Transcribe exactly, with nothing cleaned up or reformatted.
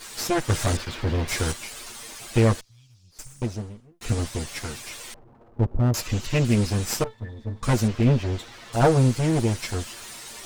sacrifices for their church. They are in the income of their church. The past contendings and sufferings and present dangers all endear their church